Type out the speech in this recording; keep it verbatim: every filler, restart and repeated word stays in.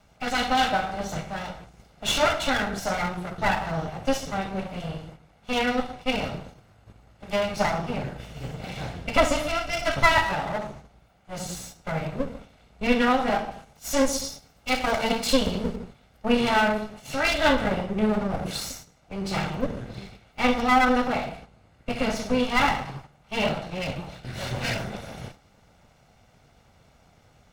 as I thought about this, I thought a short-term song for Platte Valley at this point would be Hail, Hail, the game's all here. Because if you've been to Platteville this spring, you know that since April eighteenth, we have three hundred new roofs in town, and we're on the way, because we had Hail, Hail.